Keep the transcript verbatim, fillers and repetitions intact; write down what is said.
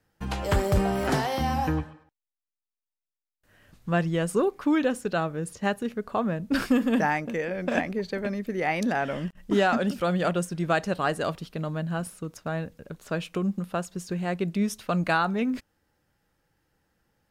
Maria, so cool, dass du da bist. Herzlich willkommen. Danke, danke Stefanie für die Einladung. Ja, und ich freue mich auch, dass du die weite Reise auf dich genommen hast. So zwei, zwei Stunden fast bist du hergedüst von Gaming.